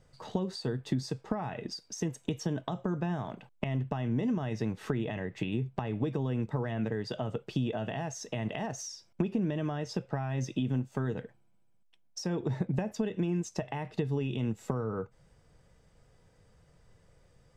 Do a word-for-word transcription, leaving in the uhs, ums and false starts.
closer to surprise, since it's an upper bound. And by minimizing free energy, by wiggling parameters of P of S and S, we can minimize surprise even further. So that's what it means to actively infer